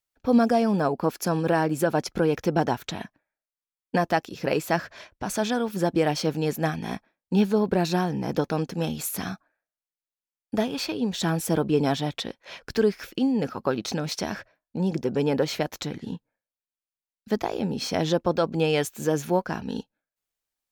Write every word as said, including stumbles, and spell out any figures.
Pomagają naukowcom realizować projekty badawcze. Na takich rejsach pasażerów zabiera się w nieznane, niewyobrażalne dotąd miejsca. Daje się im szansę robienia rzeczy, których w innych okolicznościach nigdy by nie doświadczyli. Wydaje mi się, że podobnie jest ze zwłokami.